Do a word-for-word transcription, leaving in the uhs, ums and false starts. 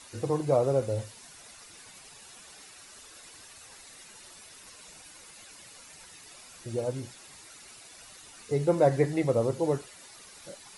इसका थोड़ा ज़्यादा रहता है। यार एकदम एग्जैक्ट नहीं पता मेरे को, बट